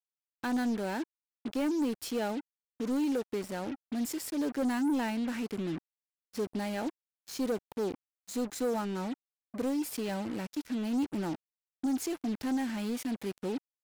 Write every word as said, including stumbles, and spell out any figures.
आनन्दआ गेम नैथिआव रुय ल'पेजआव मोनसे सोलो गोनां लाइन बाहायदोंमोन, जोबनायाव शिरभखौ जुग्ज'वांआव ब्रै सेआव लाखिखांनायनि उनाव मोनसे हमथानो हायै सानथ्रिखौ